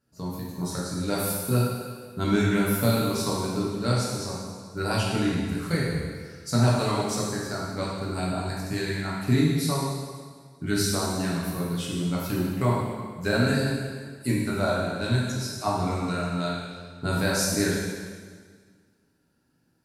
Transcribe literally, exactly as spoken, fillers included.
De fick någon slags löfte när muren föll och Sovjet upplöstes att det här skulle inte ske. Sen hävdar de också till exempel att den här annekteringen av Krim som Ryssland genomförde tjugohundrafjorton, den är inte värre, den är inte annorlunda än när, när väst